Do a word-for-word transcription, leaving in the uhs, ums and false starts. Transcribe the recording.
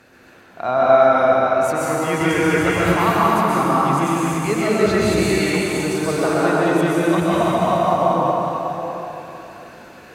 Äh, es ist diese, diese Erfahrung, dieses innerliche Ziel, dieses Verlangen, dieses